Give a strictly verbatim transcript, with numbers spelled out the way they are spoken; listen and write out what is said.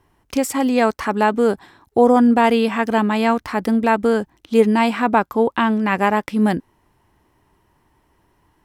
थेसालियाव थाब्लाबो अरन बारि हाग्रामायाव थादोंब्लाबो लिरनाय हाबाखौ आं नागाराखैमोन.